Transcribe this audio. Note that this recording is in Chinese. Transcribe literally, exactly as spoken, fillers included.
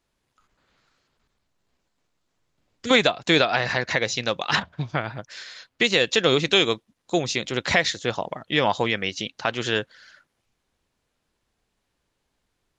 对的，对的，哎，还是开个新的吧。并且这种游戏都有个共性，就是开始最好玩，越往后越没劲。它就是